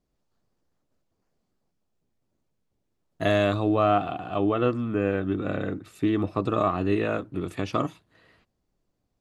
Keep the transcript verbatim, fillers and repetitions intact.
آه هو اولا آه، بيبقى في محاضرة عادية بيبقى فيها شرح.